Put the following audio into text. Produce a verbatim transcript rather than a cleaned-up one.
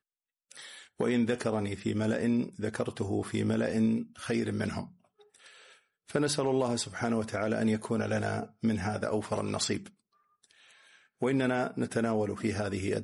وإن ذكرني في ملأ ذكرته في ملأ خير منهم. فنسأل الله سبحانه وتعالى أن يكون لنا من هذا أوفر النصيب. وإننا نتناول في هذه